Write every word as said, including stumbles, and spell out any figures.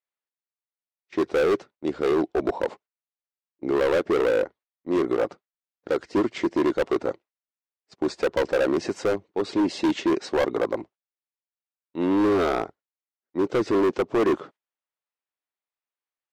Читает Михаил Обухов. Глава первая. Миргород. Трактир «Четыре копыта». Спустя полтора месяца после сечи с Варградом. На! Метательный топорик